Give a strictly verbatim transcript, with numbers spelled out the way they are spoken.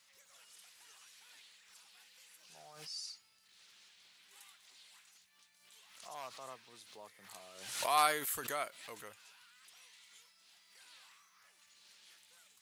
Nice. Oh, I thought I was blocking high. I forgot. Okay.